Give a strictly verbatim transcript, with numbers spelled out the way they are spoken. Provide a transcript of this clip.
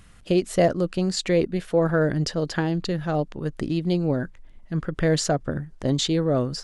Kate sat looking straight before her until time to help with the evening work and prepare supper. Then she arose.